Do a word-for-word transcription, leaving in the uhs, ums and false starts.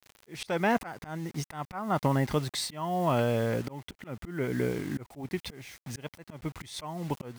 justement, il t'en parle dans ton introduction, euh, donc tout un peu le, le, le côté, je dirais peut-être un peu plus sombre